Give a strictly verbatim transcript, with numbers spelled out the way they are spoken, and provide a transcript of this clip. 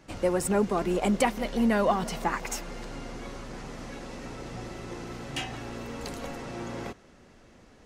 There was no body and definitely no artifact.